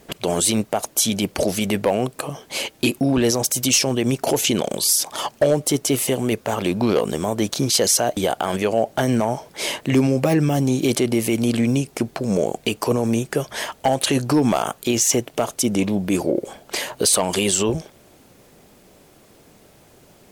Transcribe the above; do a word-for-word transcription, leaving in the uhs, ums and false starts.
dans une partie dépourvue de banques et où les institutions de microfinance ont été fermées par le gouvernement de Kinshasa il y a environ un an, le mobile money était devenu l'unique poumon économique entre Goma et cette partie de Lubero. Sans réseau,